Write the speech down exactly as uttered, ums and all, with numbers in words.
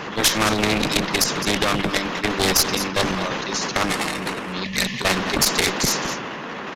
Traditionally, it is predominantly based in the northeastern and mid-Atlantic states.